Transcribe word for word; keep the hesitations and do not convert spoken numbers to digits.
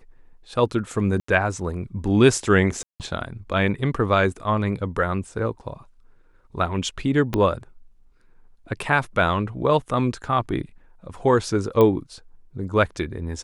sheltered from the dazzling, blistering sunshine by an improvised awning of brown sailcloth, lounged Peter Blood, a calf-bound, well-thumbed copy of Horace's Odes, neglected in his